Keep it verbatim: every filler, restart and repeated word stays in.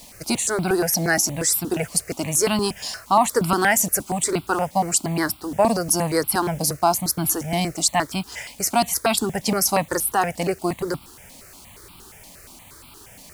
критично, други осемнайсет души са били хоспитализирани, а още дванайсет са получили първа помощ на място. Бордът за авиационна безопасност на Съединените щати изпрати спешно петима свои представители, които да